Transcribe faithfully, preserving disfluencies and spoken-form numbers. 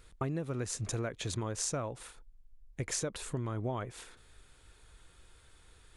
I never listen to lectures myself, except from my wife.